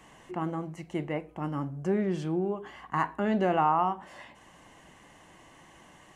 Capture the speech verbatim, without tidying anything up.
Pendant du Québec pendant deux jours à un dollar.